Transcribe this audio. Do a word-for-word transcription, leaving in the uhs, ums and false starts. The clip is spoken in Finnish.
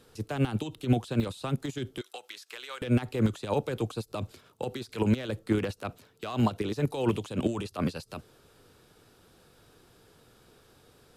Tänään tutkimuksen, jossa on kysytty opiskelijoiden näkemyksiä opetuksesta, opiskelun mielekkyydestä ja ammatillisen koulutuksen uudistamisesta.